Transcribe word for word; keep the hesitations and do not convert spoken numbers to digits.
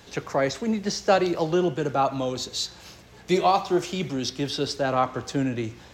to Christ, we need to study a little bit about Moses. The author of Hebrews gives us that opportunity